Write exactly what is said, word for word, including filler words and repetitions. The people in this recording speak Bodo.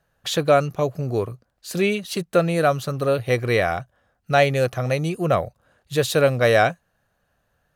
यक्षगान फावखुंगुर श्री चित्तनी रामचन्द्र हेगड़ेआ नायनो थांनायनि उनाव यक्षरंगाया